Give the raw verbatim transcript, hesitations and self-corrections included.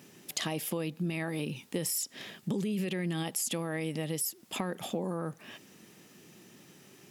Typhoid Mary, this believe it or not story that is part horror,